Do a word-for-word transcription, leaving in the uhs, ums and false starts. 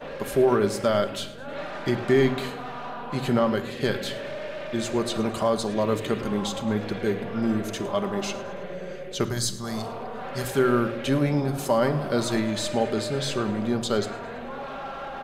before is that a big economic hit is what's going to cause a lot of companies to make the big move to automation. So basically, if they're doing fine as a small business or a medium-sized